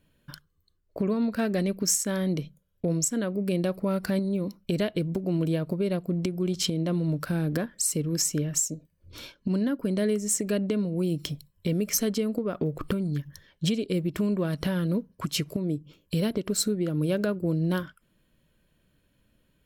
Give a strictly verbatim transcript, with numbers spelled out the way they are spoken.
Ku lwomukaaga ne ku Ssande omusana gugenda kwaka nnyo era ebbugumu lyakubeera ku diguli kyenda mu mukaaga Celsius. Mu nnaku endala ezisigadde mu wiiki emikisa gy'enkuba okutonnya giri ebitundu ataano ku kikumi era tetusuubira muyaga gwonna.